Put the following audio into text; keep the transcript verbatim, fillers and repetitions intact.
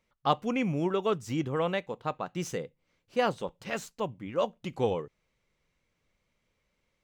আপুনি মোৰ লগত যি ধৰণে কথা পাতিছে সেয়া যথেষ্ট বিৰক্তিকৰ